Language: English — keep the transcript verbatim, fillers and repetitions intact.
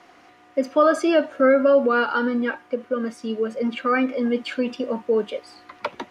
His policy of pro-World War Armagnac diplomacy was enshrined in the Treaty of Bourges.